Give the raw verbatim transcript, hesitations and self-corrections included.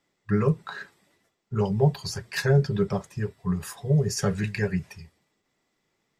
Bloch leur montre sa crainte de partir pour le front et sa vulgarité.